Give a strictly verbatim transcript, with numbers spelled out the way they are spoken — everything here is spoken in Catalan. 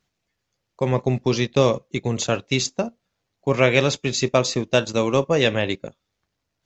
Com a compositor i concertista corregué les principals ciutats d'Europa i Amèrica.